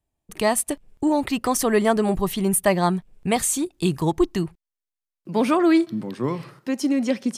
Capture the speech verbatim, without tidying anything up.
podcast ou en cliquant sur le lien de mon profil Instagram. Merci et gros poutou. Bonjour Louis. Bonjour. Peux-tu nous dire qui tu